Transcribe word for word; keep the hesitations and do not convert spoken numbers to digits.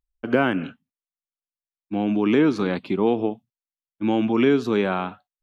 gani? Maombolezo ya kiroho, ni maombolezo ya